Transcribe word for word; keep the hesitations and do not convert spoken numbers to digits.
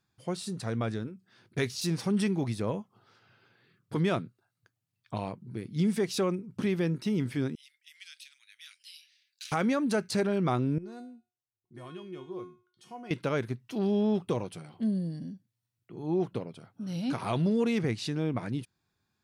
훨씬 잘 맞은 백신 선진국이죠. 보면 어, 인펙션 프리벤팅 이뮤니티는 뭐냐면 감염 자체를 막는 면역력은 처음에 있다가 이렇게 뚝 떨어져요. 음. 뚝 떨어져요. 네. 그러니까 아무리 백신을 많이